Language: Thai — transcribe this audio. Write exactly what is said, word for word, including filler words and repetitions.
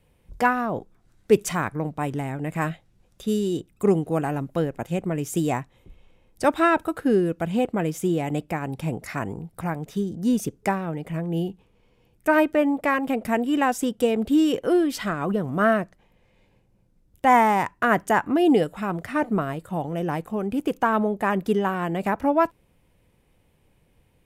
เก้าปิดฉากลงไปแล้วนะคะที่กรุงกัวลาลัมเปอร์ประเทศมาเลเซียเจ้าภาพก็คือประเทศมาเลเซียในการแข่งขันครั้งที่ยี่สิบเก้าในครั้งนี้กลายเป็นการแข่งขันกีฬาซีเกมที่อื้อฉาวอย่างมากแต่อาจจะไม่เหนือความคาดหมายของหลายๆคนที่ติดตามวงการกีฬานะคะเพราะว่า